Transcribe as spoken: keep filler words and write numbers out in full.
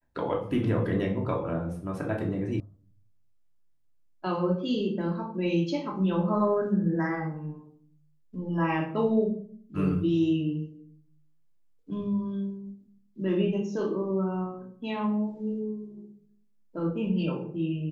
Cậu có tìm hiểu cái nhánh của cậu là nó sẽ là cái nhánh gì? Tớ thì tớ học về triết học nhiều hơn là là tu, bởi Ừ. vì ừm, bởi vì thực sự ờ, theo như tớ tìm hiểu thì